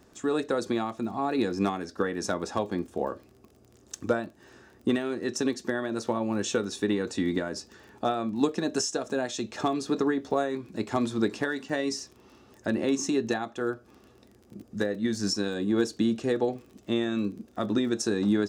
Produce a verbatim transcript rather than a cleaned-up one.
This really throws me off, and the audio is not as great as I was hoping for. But, you know, it's an experiment. That's why I want to show this video to you guys. Um, looking at the stuff that actually comes with the Replay, it comes with a carry case, an A C adapter that uses a U S B cable, and I believe it's a